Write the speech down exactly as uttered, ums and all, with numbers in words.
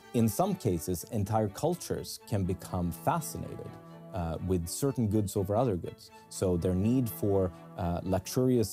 In some cases, entire cultures can become fascinated uh, with certain goods over other goods. So their need for uh, luxurious